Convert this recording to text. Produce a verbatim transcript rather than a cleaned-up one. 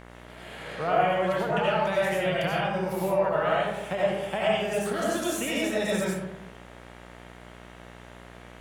Right? We're working on Thanksgiving, time to move forward, right? Hey, hey, this Christmas season is